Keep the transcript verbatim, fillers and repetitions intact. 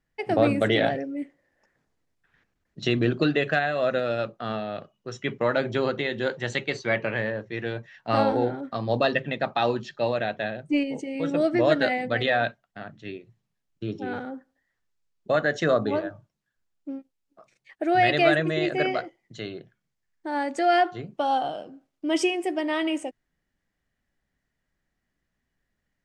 बहुत कभी इसके बढ़िया है। बारे में। जी बिल्कुल देखा है। और अ, अ, उसकी प्रोडक्ट जो होती है, जो जैसे कि स्वेटर है, फिर अ, हाँ वो हाँ। मोबाइल रखने का पाउच कवर आता है, जी वो, जी, वो सब वो भी बहुत बनाया बढ़िया। मैंने। अ, जी जी जी। हाँ। बहुत अच्छी हॉबी है। बहुत। हम्म, और वो एक मेरे बारे ऐसी में चीज है। अगर बा... जी हाँ, जो जी। आप मशीन से बना नहीं सकते।